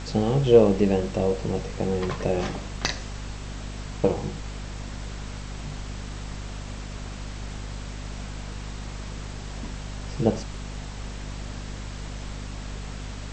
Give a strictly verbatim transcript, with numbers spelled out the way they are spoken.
personaggio diventa automaticamente pronto. That's